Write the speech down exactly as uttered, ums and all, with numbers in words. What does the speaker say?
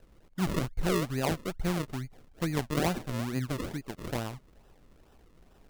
You can pay the awful penalty for your blasphemy in this secret class.